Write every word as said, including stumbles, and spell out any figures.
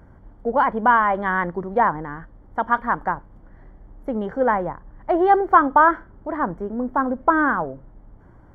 กูก็อธิบายงานกูทุกอย่างเลยนะสักพักถามกลับสิ่งนี้คืออะไรอ่ะไอ้เฮียมึงฟังปะกูถามจริงมึงฟังหรือเปล่า